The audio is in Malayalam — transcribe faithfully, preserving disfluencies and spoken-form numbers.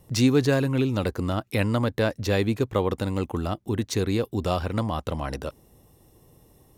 ജീവജാലങ്ങളിൽ നടക്കുന്ന എണ്ണമറ്റ ജൈവിക പ്രവർത്തനങ്ങൾക്കുള്ള ഒരു ചെറിയ ഉദാഹരണം മാത്രമാണിത്.